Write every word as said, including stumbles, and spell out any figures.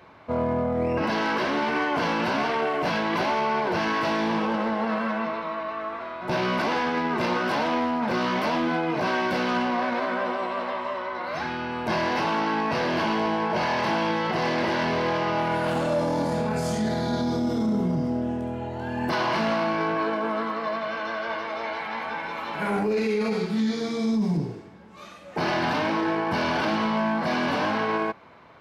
Way of you.